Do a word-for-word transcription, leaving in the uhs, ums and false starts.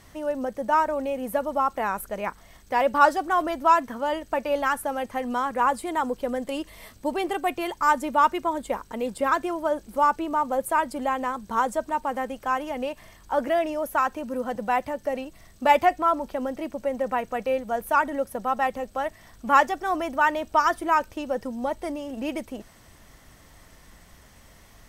મતદારોને રીઝવવા પ્રયાસ કર્યા ત્યારે ભાજપના ઉમેદવાર ધવલ પટેલના સમર્થનમાં રાજ્યના મુખ્યમંત્રી ભૂપેન્દ્ર પટેલ આજે વાપી પહોંચ્યા અને જ્યાં તેઓ વાપીમાં વલસાડ જિલ્લાના ભાજપના પદાધિકારી અને અગ્રણીઓ સાથે બૃહદ બેઠક કરી બેઠકમાં મુખ્યમંત્રી ભૂપેન્દ્રભાઈ પટેલ વલસાડ લોકસભા બેઠક પર ભાજપના ઉમેદવારને પાંચ લાખથી વધુ મતની લીડથી